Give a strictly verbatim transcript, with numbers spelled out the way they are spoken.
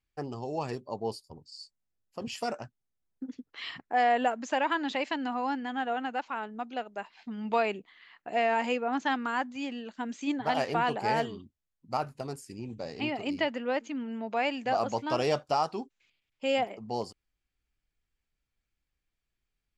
ان هو هيبقى باظ خلاص، فمش فارقه. أه لا بصراحة أنا شايفة إن هو إن أنا لو أنا دافعة المبلغ ده في موبايل أه هيبقى مثلا معدي الخمسين بقى ألف على قيمته الأقل. كام بعد ثمان سنين؟ بقى أيوة قيمته أنت ايه؟ دلوقتي من الموبايل بقى ده أصلا. البطاريه بتاعته هي باظت.